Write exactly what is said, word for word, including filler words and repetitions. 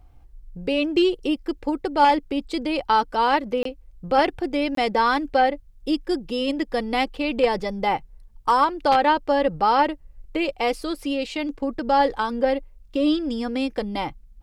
बेंडी इक football pitch दे आकार दे बर्फ दे मैदान पर इक गेंद कन्नै खेढेआ जंदा ऐ, आमतौरा पर बाह्‌र ते एसोसिएशन फुटबाल आंह्‌गर केईं नियमें कन्नै।